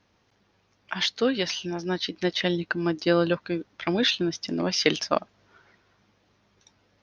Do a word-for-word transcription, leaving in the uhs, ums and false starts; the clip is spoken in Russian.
А что, если назначить начальником отдела легкой промышленности Новосельцева?